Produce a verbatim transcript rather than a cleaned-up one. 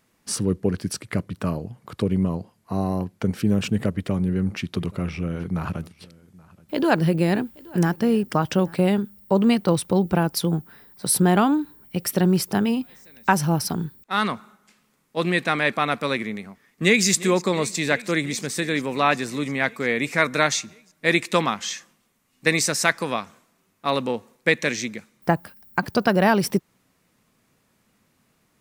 svoj politický kapitál, ktorý mal. A ten finančný kapitál neviem, či to dokáže nahradiť. Eduard Heger na tej tlačovke odmietol spoluprácu so Smerom, extrémistami a s Hlasom. Áno, odmietame aj pána Pellegriniho. Neexistujú okolnosti, za ktorých by sme sedeli vo vláde s ľuďmi ako je Richard Raši, Erik Tomáš, Denisa Saková alebo Peter Žiga. Tak, ak to tak realisticky